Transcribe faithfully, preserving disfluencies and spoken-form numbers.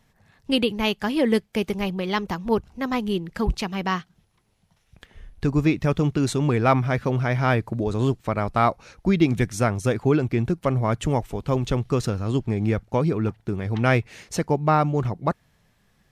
Nghị định này có hiệu lực kể từ ngày mười lăm tháng một năm hai nghìn không trăm hai mươi ba. Thưa quý vị, theo thông tư số mười lăm trên hai nghìn không trăm hai mươi hai của Bộ Giáo dục và Đào tạo, quy định việc giảng dạy khối lượng kiến thức văn hóa trung học phổ thông trong cơ sở giáo dục nghề nghiệp có hiệu lực từ ngày hôm nay, sẽ có ba môn học bắt